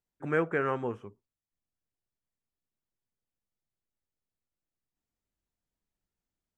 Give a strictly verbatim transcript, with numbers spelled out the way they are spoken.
Comeu o que no almoço?